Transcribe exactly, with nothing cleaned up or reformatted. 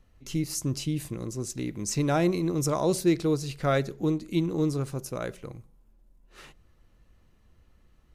tiefsten Tiefen unseres Lebens, hinein in unsere Ausweglosigkeit und in unsere Verzweiflung.